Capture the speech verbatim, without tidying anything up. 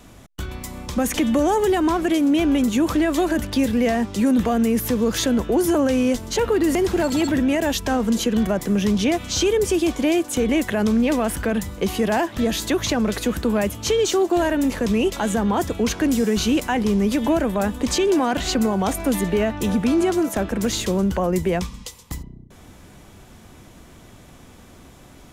Баскетбола вылама вренме менжухля вғыт кирле. Юнбаны сывлықшын узылы. Шак өдізен хуравне білмер ашталвын жиырма двадцатым жынже ширім сехетре телеэкранумне васкар. Эфира яштюх шамрак чухтугать. Чені чолголарым нханы Азамат ушкан юрежи Алина Егорова. Печень мар шымламас тозыбе. Игибинде вын сакыр башшолын палыбе.